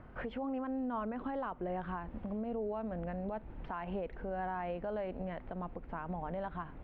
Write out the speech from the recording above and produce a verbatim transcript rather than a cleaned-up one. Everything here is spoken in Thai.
คือช่วงนี้มันนอนไม่ค่อยหลับเลยอะค่ะก็ไม่รู้ว่าเหมือนกันว่าสาเหตุคืออะไรก็เลยเนี่ยจะมาปรึกษาหมอนี่แหละค่ะ